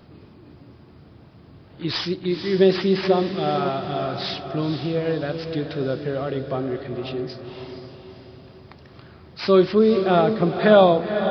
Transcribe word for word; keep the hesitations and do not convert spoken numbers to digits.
You, see, you, you may see some uh, uh, bloom here. That's due to the periodic boundary conditions. So if we uh, compare